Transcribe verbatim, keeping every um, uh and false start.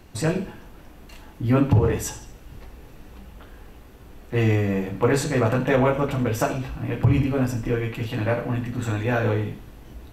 social y en pobreza. Eh, por eso que hay bastante acuerdo transversal a nivel político en el sentido de que hay que generar una institucionalidad de hoy